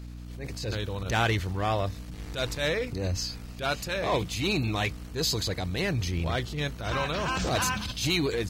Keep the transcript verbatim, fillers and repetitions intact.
I think it says Dottie from Rolla. Dottie? Yes. Dottie. Oh, Gene, like, this looks like a man Gene. Well, I can't, I don't know. Well, it's G, it's